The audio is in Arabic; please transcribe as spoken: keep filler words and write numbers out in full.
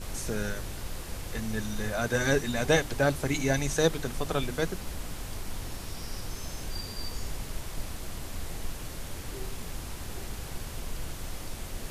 ان الاداء الاداء بتاع الفريق يعني ثابت الفتره اللي فاتت.